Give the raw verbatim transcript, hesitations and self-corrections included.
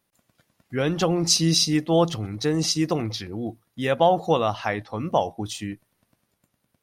园中栖息多种珍稀动植物，也包括了海豚保护区。